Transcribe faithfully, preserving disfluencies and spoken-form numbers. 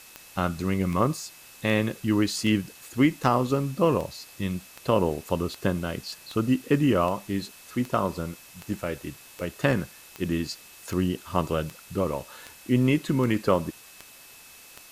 uh, during a month, and you received three thousand dollars in total for those ten nights. So the A D R is three thousand divided by ten. It is three hundred dollars. You need to monitor this.